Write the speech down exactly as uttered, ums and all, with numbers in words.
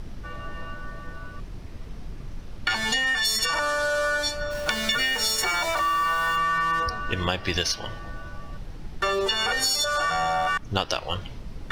It might be this one. Not that one.